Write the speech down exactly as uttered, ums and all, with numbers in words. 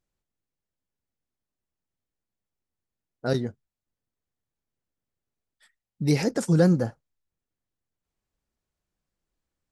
ايوه، دي حته في هولندا.